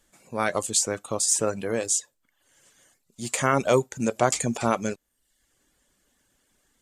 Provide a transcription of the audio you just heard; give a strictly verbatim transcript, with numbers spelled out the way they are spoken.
like obviously of course a cylinder is, you can't open the bag compartment.